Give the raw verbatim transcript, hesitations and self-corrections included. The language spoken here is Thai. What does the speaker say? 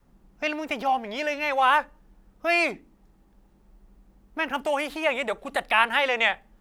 เฮ้ยแล้วมึงจะยอมอย่างนี้เลยไงวะเฮ้ยแม่งทำตัวเฮี้ยๆอย่างนี้เดี๋ยวกูจัดการให้เลยเนี่ย